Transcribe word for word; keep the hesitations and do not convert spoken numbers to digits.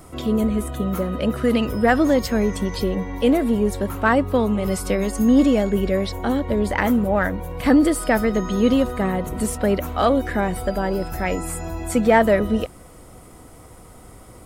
King and His Kingdom, including revelatory teaching, interviews with fivefold ministers, media leaders, authors, and more. Come discover the beauty of God displayed all across the body of Christ. Together, we